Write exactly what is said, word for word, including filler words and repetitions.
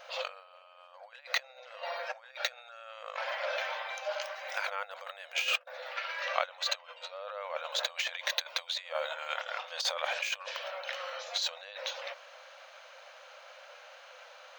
ولكن ولكن احنا عندنا برنامج على مستوى الوزارة وعلى مستوى شركة توزيع الماء صالح للشرب سونات،